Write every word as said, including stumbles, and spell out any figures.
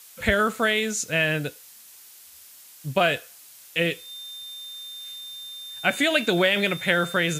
paraphrase, and but it I feel like the way I'm gonna paraphrase